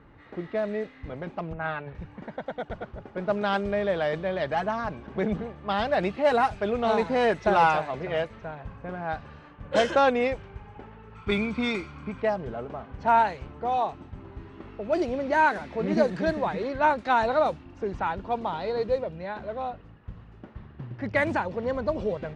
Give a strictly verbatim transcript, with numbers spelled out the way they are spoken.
คุณแก้มนี่เหมือนเป็นตำนาน เป็นตำนานในหลายๆในหลายด้านเป็นมาตั้งแต่นิเทศละเป็นรุ่นน้องนิเทศจุฬาของพี่เอสใช่ใช่ไหมฮะคาแรคเตอร์นี้ปิ๊งพี่พี่แก้มอยู่แล้วหรือเปล่าใช่ก็ผมว่าอย่างนี้มันยากอ่ะคนที่จะเคลื่อนไหวร่างกายแล้วก็แบบสื่อสารความหมายอะไรได้แบบนี้แล้วก็คือแก๊งสามคนนี้มันต้องโหด